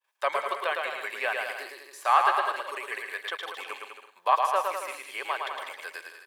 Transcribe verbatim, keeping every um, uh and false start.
தமிழ் புத்தாண்டில் வெளியான இது சாதக மதிப்புரைகளை பெற்ற போதிலும் பாக்ஸ் ஆபீஸில் ஏமாற்றம் அளித்தது.